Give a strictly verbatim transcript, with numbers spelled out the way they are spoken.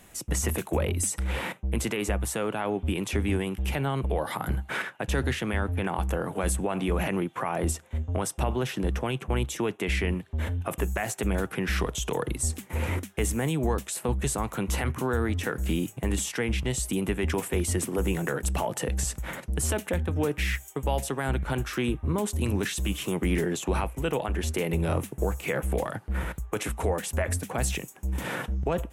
specific ways. In today's episode, I will be interviewing Kenan Orhan, a Turkish-American author who has won the O. Henry Prize and was published in the twenty twenty-two edition of the Best American Short Stories. His many works focus on contemporary Turkey and the strangeness the individual faces living under its politics, the subject of which revolves around a country most English-speaking readers will have little understanding of or care for, which of course begs the question, what